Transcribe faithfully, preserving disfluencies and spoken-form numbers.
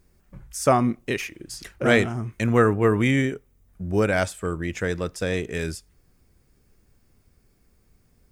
some issues. Right. Uh, and where, where we would ask for a retrade, let's say, is